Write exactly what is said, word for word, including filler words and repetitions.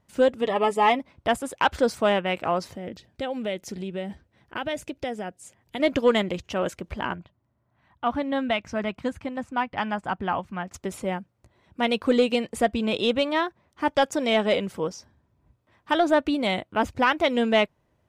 Fürth wird aber sein, dass das Abschlussfeuerwerk ausfällt, der Umwelt zuliebe. Aber es gibt Ersatz. Eine Drohnenlichtshow ist geplant. Auch in Nürnberg soll der Christkindlesmarkt anders ablaufen als bisher. Meine Kollegin Sabine Ebinger hat dazu nähere Infos. Hallo Sabine, was plant denn Nürnberg?